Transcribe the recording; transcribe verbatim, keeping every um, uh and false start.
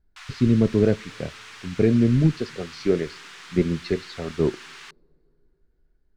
Cinematográfica comprende muchas canciones de Michel Sardou.